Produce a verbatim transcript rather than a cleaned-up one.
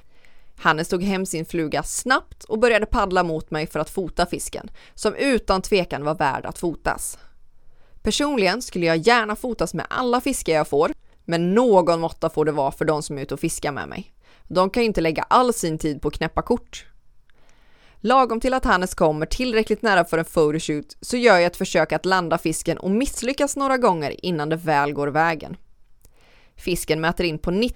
Hannes tog hem sin fluga snabbt och började paddla mot mig för att fota fisken, som utan tvekan var värd att fotas. Personligen skulle jag gärna fotas med alla fiskar jag får, men någon måtta får det vara för de som är ute och fiskar med mig. De kan ju inte lägga all sin tid på att knäppa kort. Lagom till att Hannes kommer tillräckligt nära för en photoshoot så gör jag ett försök att landa fisken och misslyckas några gånger innan det väl går vägen. Fisken mäter in på nittio